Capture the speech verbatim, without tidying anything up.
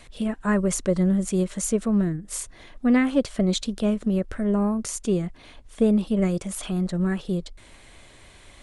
Here I whispered in his ear for several minutes. When I had finished, he gave me a prolonged stare. Then he laid his hand on my head.